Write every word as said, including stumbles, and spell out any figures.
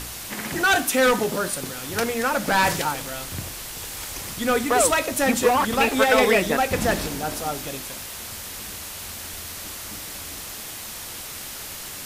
You're not a terrible person, bro. You know what I mean? You're not a bad guy, bro. You know, you bro, just like attention. You, you like, yeah, yeah, no yeah. You like attention. That's what I was getting to.